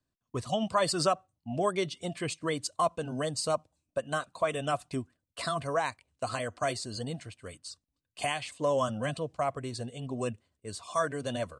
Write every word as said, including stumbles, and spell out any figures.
With home prices up, mortgage interest rates up, and rents up, but not quite enough to counteract the higher prices and interest rates. Cash flow on rental properties in Inglewood is harder than ever.